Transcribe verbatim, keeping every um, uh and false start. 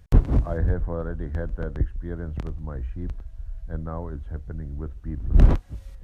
I have already had that experience with my sheep, and now it's happening with people.